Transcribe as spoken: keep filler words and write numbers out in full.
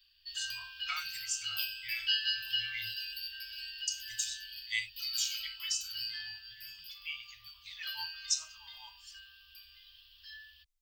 sono tanti ristoranti, eh, ovviamente, e, e questo è uno degli ultimi che devo dire ho pensato